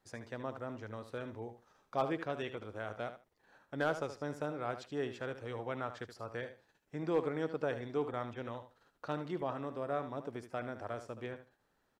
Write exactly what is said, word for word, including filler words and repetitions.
સંખ્યામાં ગ્રામજનો સ્વયંભૂ કાવી ખાતે એકત્ર થયા હતા અને આ સસ્પેન્શન રાજકીય ઇશારે થયો હોવાના આક્ષેપ સાથે હિન્દુ અગ્રણીઓ તથા હિન્દુ ગ્રામજનો ખાનગી વાહનો દ્વારા મત વિસ્તારના ધારાસભ્ય